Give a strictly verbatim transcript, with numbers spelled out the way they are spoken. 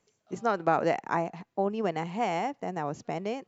it's not about that I only when I have then I will spend it